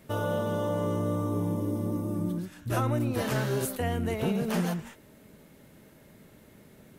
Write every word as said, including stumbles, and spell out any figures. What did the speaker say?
Harmony and understanding.